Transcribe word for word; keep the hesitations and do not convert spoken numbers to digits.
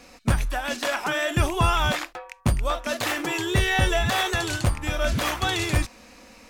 محتاج حيل هواي وقدم الليل انا لدير دبي.